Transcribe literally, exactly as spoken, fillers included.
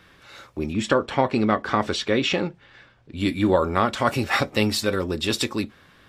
When you start talking about confiscation, you, you are not talking about things that are logistically